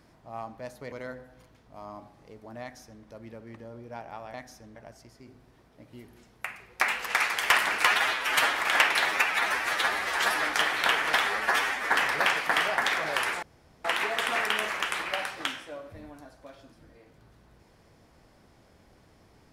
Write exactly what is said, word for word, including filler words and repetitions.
Um, best way, Twitter, um, A one X, and w w w dot ally x and dot c c. Thank you. So if anyone has questions for Abe.